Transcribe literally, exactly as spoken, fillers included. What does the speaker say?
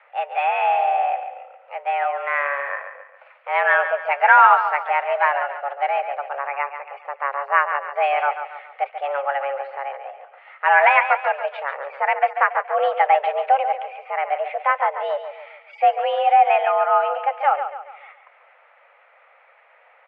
ed è, ed è una, è una notizia grossa che arriva, lo ricorderete, dopo la ragazza che è stata rasata a zero perché non voleva indossare il velo. Allora, lei ha quattordici anni, sarebbe stata punita dai genitori perché si sarebbe rifiutata di seguire le loro indicazioni.